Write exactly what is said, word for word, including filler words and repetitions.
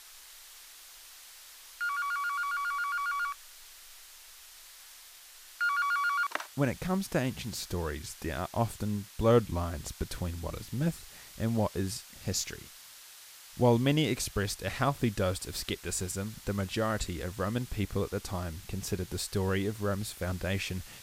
When it comes to ancient stories, there are often blurred lines between what is myth and what is history. While many expressed a healthy dose of skepticism, the majority of Roman people at the time considered the story of Rome's foundation